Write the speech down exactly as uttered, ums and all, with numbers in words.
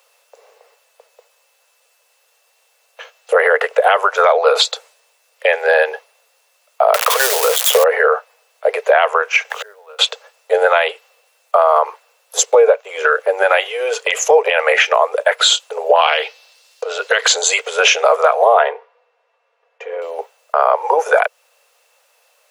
So right here, I take the average of that list, and then uh, clear the list. So right here, I get the average, clear the list, and then I um, display that to user, and then I use a float animation on the X and Y, X and Z position of that line to uh, move that.